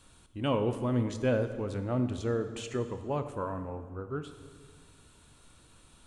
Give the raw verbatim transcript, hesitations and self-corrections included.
You know, Fleming's death was an undeserved stroke of luck for Arnold Rivers.